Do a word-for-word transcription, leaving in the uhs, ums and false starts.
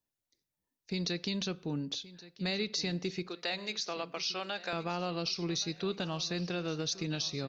Fins a quinze punts: mèrits cientificotècnics de la persona que avala la sol·licitud en el centre de destinació.